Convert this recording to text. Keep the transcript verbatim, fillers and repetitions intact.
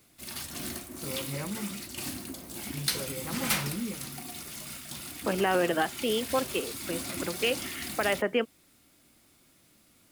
Todos éramos, todos éramos niños. Pues la verdad sí, porque pues creo que para ese tiempo